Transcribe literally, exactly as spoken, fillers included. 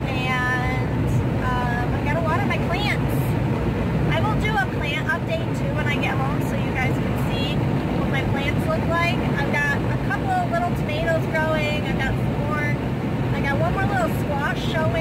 and um, I gotta water my plants. I will do a plant update too when I get home so you guys can see what my plants look like. I've got a couple of little tomatoes growing. I've got some more. I got one more little squash showing.